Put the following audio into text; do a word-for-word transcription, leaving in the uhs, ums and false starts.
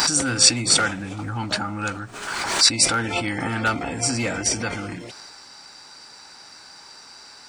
This is the city you started in, your hometown, whatever. So you started here, and um, this is, yeah, this is definitely